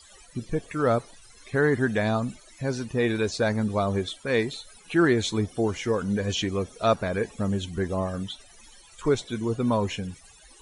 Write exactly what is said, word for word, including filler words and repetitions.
He picked her up, carried her down, hesitated a second while his face, curiously foreshortened as she looked up at it from his big arms, twisted with emotion.